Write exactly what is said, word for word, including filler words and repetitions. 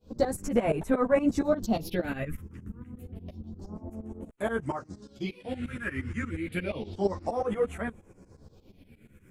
Contact us today to arrange your test drive. Ed Martin, the only name you need to know for all your trans...